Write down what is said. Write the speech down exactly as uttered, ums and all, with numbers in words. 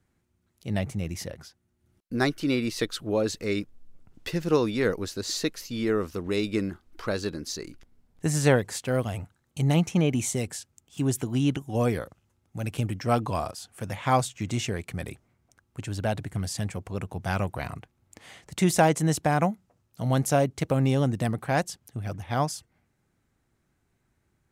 in nineteen eighty-six? nineteen eighty-six was a pivotal year. It was the sixth year of the Reagan presidency. This is Eric Sterling. In nineteen eighty-six, he was the lead lawyer when it came to drug laws for the House Judiciary Committee, which was about to become a central political battleground. The two sides in this battle, on one side, Tip O'Neill and the Democrats, who held the House.